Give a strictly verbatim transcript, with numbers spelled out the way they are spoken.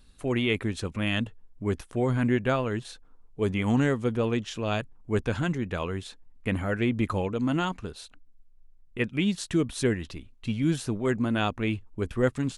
forty acres of land worth four hundred dollars, or the owner of a village lot worth one hundred dollars can hardly be called a monopolist. It leads to absurdity to use the word monopoly with reference